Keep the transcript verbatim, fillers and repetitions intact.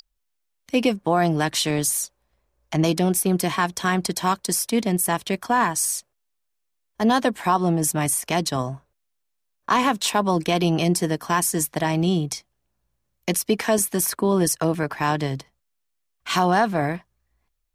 They give boring lectures, and they don't seem to have time to talk to students after class. Another problem is my schedule. I have trouble getting into the classes that I need. It's because the school is overcrowded. However,